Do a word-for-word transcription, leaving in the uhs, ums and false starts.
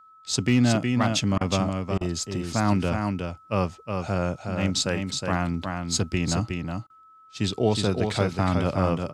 Sabina, Sabina Rachimova is the is founder, the founder of, of her, her namesake, namesake brand, brand Sabina. Sabina. She's also She's the also co-founder, co-founder of